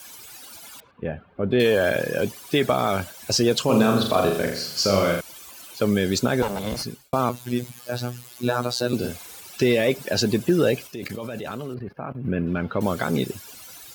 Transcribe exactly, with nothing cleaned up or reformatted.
Ja, og det er, det er bare, altså jeg tror nærmest bare det er facts. Så som vi snakkede om, bare fordi altså, lærer dig selv det. Det er ikke, altså det bider ikke. Det kan godt være, det er anderledes i starten, men man kommer i gang i det.